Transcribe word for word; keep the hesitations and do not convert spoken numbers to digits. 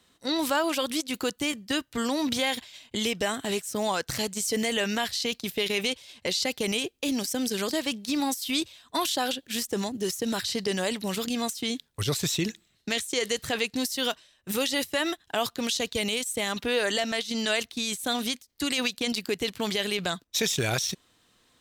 On va aujourd'hui du côté de Plombières-les-Bains avec son traditionnel marché qui fait rêver chaque année. Et nous sommes aujourd'hui avec Guy Mansuy, en charge justement de ce marché de Noël. Bonjour Guy Mansuy. Bonjour Cécile. Merci d'être avec nous sur Vosges F M. Alors comme chaque année, c'est un peu la magie de Noël qui s'invite tous les week-ends du côté de Plombières-les-Bains. C'est cela.